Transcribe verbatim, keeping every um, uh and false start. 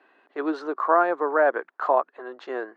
It was the cry of a rabbit caught in a gin.